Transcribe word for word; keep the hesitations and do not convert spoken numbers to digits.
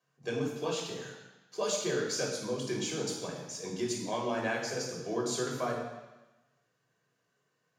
than with PlushCare. PlushCare accepts most insurance plans and gives you online access to board-certified...